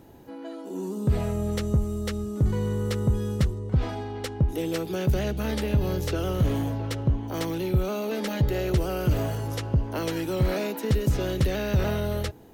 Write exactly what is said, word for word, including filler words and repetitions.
Ooh. They love my vibe and they want some. I only roll with my day ones. And we go right to the sundown.